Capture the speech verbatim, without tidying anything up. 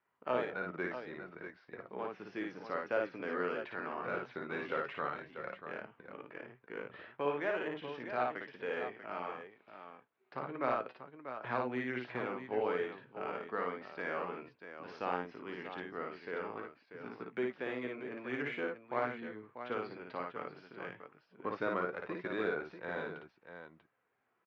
Oh, yeah. And the big oh, season, yeah. yeah. But once the season starts, that's when they really turn on. That's when they start trying. Start trying. Yeah. yeah. Okay. Good. Well, we've got an interesting topic today. Uh, talking about talking about how leaders can avoid uh, growing stale and the signs that leaders do grow stale. Is this a big thing in, in leadership? Why have you chosen to talk about this today? Well, Sam, I, I think it is, and and.